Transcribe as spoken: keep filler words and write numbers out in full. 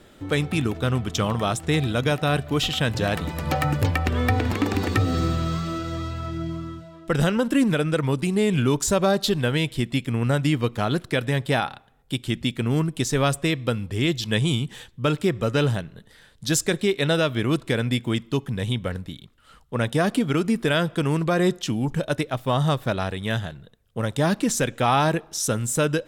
ਪੈਂਤੀ ਲੋਕਾਂ ਨੂੰ ਬਚਾਉਣ ਵਾਸਤੇ ਲਗਾਤਾਰ ਕੋਸ਼ਿਸ਼ਾਂ ਜਾਰੀ। ਪ੍ਰਧਾਨ ਮੰਤਰੀ ਨਰਿੰਦਰ ਮੋਦੀ ਨੇ ਲੋਕ ਸਭਾ 'ਚ ਨਵੇਂ ਖੇਤੀ ਕਾਨੂੰਨਾਂ ਦੀ ਵਕਾਲਤ ਕਰਦਿਆਂ ਕਿਹਾ ਕਿ ਖੇਤੀ ਕਾਨੂੰਨ ਕਿਸੇ ਵਾਸਤੇ ਬੰਦੇਜ ਨਹੀਂ ਬਲਕਿ ਬਦਲ ਹਨ, ਜਿਸ ਕਰਕੇ ਇਨ੍ਹਾਂ ਦਾ ਵਿਰੋਧ ਕਰਨ ਦੀ ਕੋਈ ਤੁਕ ਨਹੀਂ ਬਣਦੀ। ਉਨ੍ਹਾਂ ਕਿਹਾ ਕਿ ਵਿਰੋਧੀ ਧਿਰਾਂ ਕਾਨੂੰਨ ਬਾਰੇ ਝੂਠ ਅਤੇ ਅਫਵਾਹਾਂ ਫੈਲਾ ਰਹੀਆਂ ਹਨ। ਉਨ੍ਹਾਂ ਕਿਹਾ ਕਿ ਸਰਕਾਰ, ਸੰਸਦ